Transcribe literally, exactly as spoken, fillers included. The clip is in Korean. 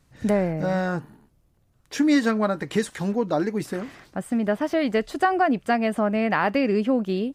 네. 어, 추미애 장관한테 계속 경고 날리고 있어요? 맞습니다. 사실 이제 추 장관 입장에서는 아들 의혹이